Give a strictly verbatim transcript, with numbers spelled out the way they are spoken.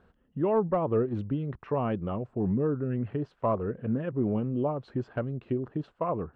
Your brother is being tried now for murdering his father, and everyone loves his having killed his father.